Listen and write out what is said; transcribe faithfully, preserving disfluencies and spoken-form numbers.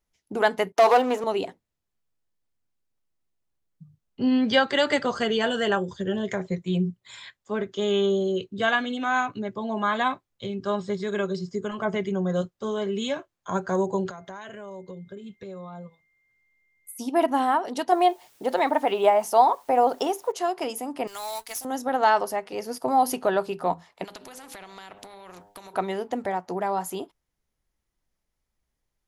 durante todo el mismo día? Mm, Yo creo que cogería lo del agujero en el calcetín, porque yo a la mínima me pongo mala, entonces yo creo que si estoy con un calcetín húmedo todo el día, acabo con catarro o con gripe o algo. Sí, ¿verdad? Yo también, yo también preferiría eso, pero he escuchado que dicen que no, que eso no es verdad, o sea, que eso es como psicológico, que no te puedes enfermar por como cambios de temperatura o así.